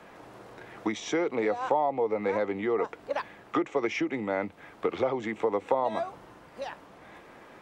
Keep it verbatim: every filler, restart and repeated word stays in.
We certainly have far more than they have in Europe. Good for the shooting man, but lousy for the farmer.